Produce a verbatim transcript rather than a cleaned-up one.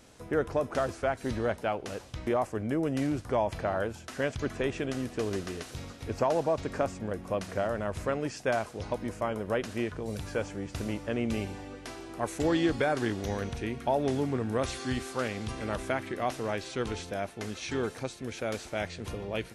Here at Club Cars Factory Direct Outlet, we offer new and used golf cars, transportation and utility vehicles. It's all about the customer at Club Car, and our friendly staff will help you find the right vehicle and accessories to meet any need. Our four-year battery warranty, all aluminum rust-free frame, and our factory-authorized service staff will ensure customer satisfaction for the life